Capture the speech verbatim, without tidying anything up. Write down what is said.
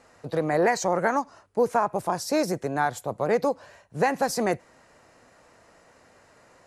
Το τριμελές όργανο που θα αποφασίζει την άρση του απορρίτου δεν θα συμμετέχει